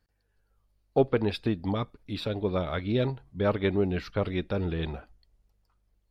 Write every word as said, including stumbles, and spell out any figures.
OpenStreetMap izango da agian behar genuen euskarrietan lehena.